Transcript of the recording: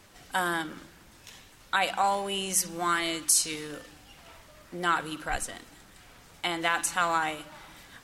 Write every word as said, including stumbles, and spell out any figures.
Um, I always wanted to not be present. And that's how I